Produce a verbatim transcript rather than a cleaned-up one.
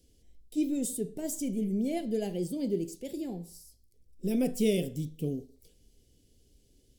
qui veut se passer des lumières de la raison et de l'expérience. La matière, dit-on.